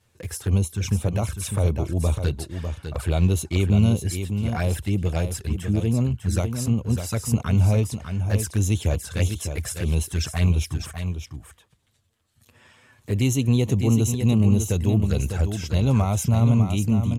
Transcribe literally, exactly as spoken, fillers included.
extremistischen Verdachtsfall beobachtet. Auf Landesebene ist die AfD bereits in Thüringen, Sachsen und Sachsen-Anhalt als gesichert rechtsextremistisch eingestuft. Der designierte Bundesinnenminister Dobrindt hat schnelle Maßnahmen gegen die